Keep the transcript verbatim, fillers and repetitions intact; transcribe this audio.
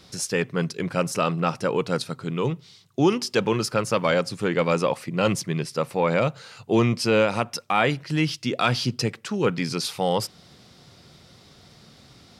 Statement im Kanzleramt nach der Urteilsverkündung. Und der Bundeskanzler war ja zufälligerweise auch Finanzminister vorher und äh, hat eigentlich die Architektur dieses Fonds